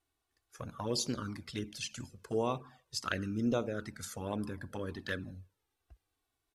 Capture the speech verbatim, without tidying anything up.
Von außen angeklebtes Styropor ist eine minderwertige Form der Gebäudedämmung.